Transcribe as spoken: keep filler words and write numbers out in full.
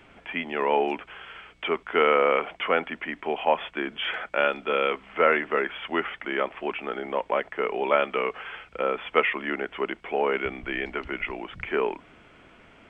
eighteen-year-old took uh, twenty people hostage, and uh, very, very swiftly, unfortunately not like uh, Orlando, uh, special units were deployed and the individual was killed.